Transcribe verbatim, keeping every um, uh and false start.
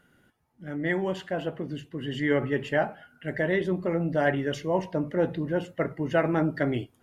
La meua escassa predisposició a viatjar requereix d'un calendari de suaus temperatures per posar-me en camí.